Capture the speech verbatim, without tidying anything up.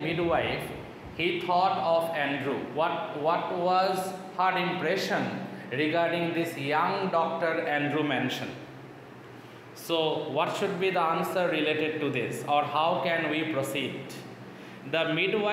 midwife, he thought of Andrew. What, what was her impression regarding this young doctor Andrew mentioned? So what should be the answer related to this, or how can we proceed? The midwife